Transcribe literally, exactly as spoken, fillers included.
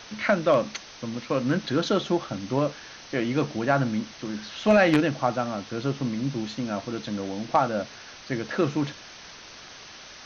看到怎么说，能折射出很多就一个国家的民，就说来有点夸张啊，折射出民族性啊或者整个文化的这个特殊